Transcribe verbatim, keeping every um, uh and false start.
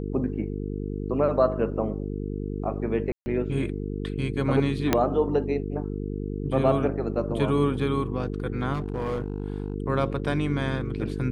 खुद की, तो मैं बात करता हूँ आपके बेटे के लिए उसकी। ठीक ठीक है अगर मनीष जी, वहाँ जॉब लग गई ना, मैं बात जरूर करके बताता हूँ जरूर आपको। जरूर बात करना आप। और थोड़ा पता नहीं, मैं मतलब